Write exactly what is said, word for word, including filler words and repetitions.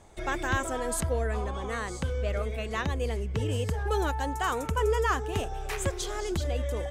Pataasan ang score ang labanan, pero ang kailangan nilang ibirit, mga kantang panlalaki. Sa challenge na ito,